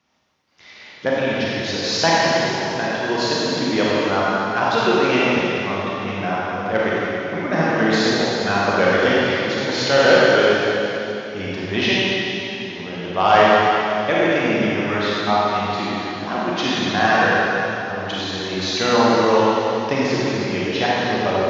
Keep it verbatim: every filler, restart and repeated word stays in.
Let me introduce a second tool, and tool will simply to be able to map absolutely anything on a map of everything. We're going to have a very simple map of everything. It's going to start out with a division. We're going to divide everything in the universe up into that which is matter, which is in the external world, things that we can be objective about,